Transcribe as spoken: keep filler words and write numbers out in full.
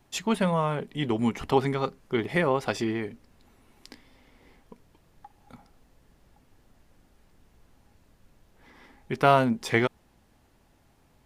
시골 생활이 너무 좋다고 생각을 해요, 사실. 일단 제가